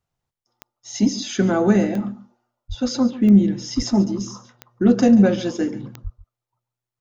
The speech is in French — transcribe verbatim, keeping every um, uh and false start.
six chemin Weher, soixante-huit mille six cent dix Lautenbachzell